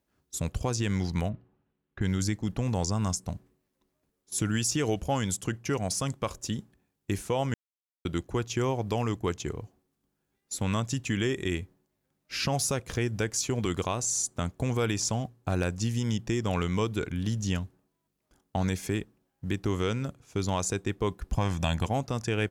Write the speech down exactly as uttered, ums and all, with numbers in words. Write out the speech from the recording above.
son troisième mouvement, que nous écoutons dans un instant. Celui-ci reprend une structure en cinq parties et forme une sorte de quatuor dans le quatuor. Son intitulé est « Chant sacré d'action de grâce d'un convalescent à la divinité dans le mode lydien ». En effet, Beethoven, faisant à cette époque preuve d'un grand intérêt